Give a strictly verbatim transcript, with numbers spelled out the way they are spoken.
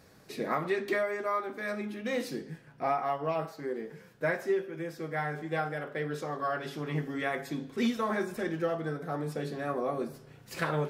I'm just carrying on the family tradition. Uh, I rocks with it. That's it for this one, guys. If you guys got a favorite song or artist you want to hear me react to, please don't hesitate to drop it in the comment section down below. It's, it's kind of what